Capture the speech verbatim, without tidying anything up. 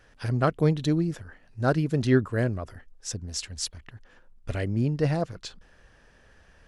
I'm not going to do either, not even to your grandmother, said Mister Inspector, but I mean to have it.